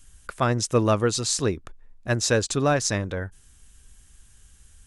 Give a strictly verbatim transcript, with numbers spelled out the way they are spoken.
finds the lovers asleep and says to Lysander,